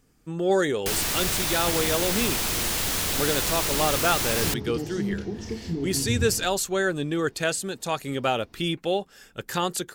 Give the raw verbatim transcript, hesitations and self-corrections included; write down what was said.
memorials unto Yahweh Elohim. We're going to talk a lot about that as we go through here. We see this elsewhere in the Newer Testament, talking about a people, a consecrated